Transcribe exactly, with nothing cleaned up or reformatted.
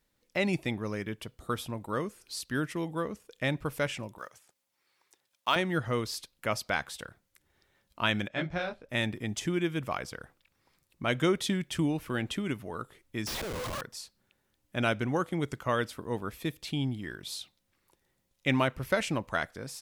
anything related to personal growth, spiritual growth, and professional growth. I am your host, Gus Baxter. I am an empath and intuitive advisor. My go-to tool for intuitive work is tarot cards, and I've been working with the cards for over fifteen years. In my professional practice,